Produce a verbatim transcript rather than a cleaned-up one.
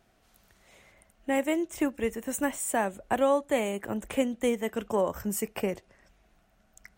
Wna i fynd rhywbryd wythnos nesaf, ar ôl deg ond cyn deuddeg o'r gloch yn sicr.